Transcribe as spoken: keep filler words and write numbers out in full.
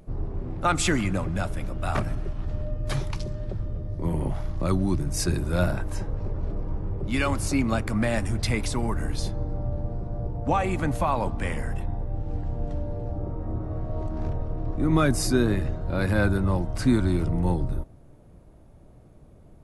I'm sure you know nothing about it. Oh, I wouldn't say that. You don't seem like a man who takes orders. Why even follow Baird? You might say I had an ulterior motive.